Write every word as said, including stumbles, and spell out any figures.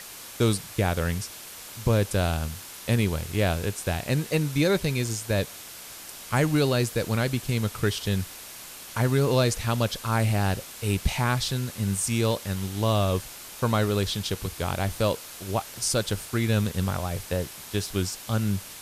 those gatherings. But um, anyway, yeah, it's that. And and the other thing is, is that I realized that when I became a Christian, I realized how much I had a passion and zeal and love for my relationship with God. I felt what, such a freedom in my life that just was un,